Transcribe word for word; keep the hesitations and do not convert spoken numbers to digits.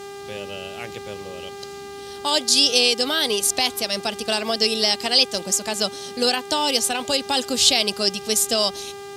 per, anche per loro. Oggi e domani Spezia, ma in particolar modo il Canaletto, in questo caso l'Oratorio, sarà un po' il palcoscenico di questo